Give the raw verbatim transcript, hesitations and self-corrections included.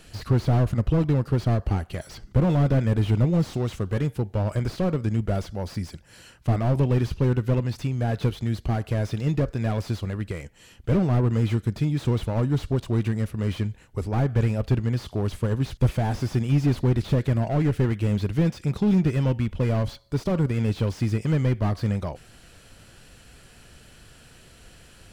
This is Chris Howard from the Plugged In with Chris Howard podcast. Bet Online dot net is your number one source for betting football and the start of the new basketball season. Find all the latest player developments, team matchups, news, podcasts, and in-depth analysis on every game. BetOnline remains your continued source for all your sports wagering information with live betting, up-to-the-minute scores for every the fastest and easiest way to check in on all your favorite games and events, including the M L B playoffs, the start of the N H L season, M M A, boxing, and golf.